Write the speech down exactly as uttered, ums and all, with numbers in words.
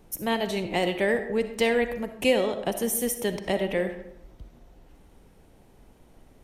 Managing Editor with Derek McGill as Assistant Editor.